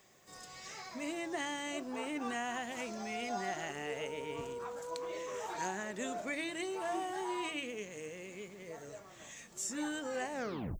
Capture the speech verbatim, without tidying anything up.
Midnight, midnight, midnight. I do pretty well to love.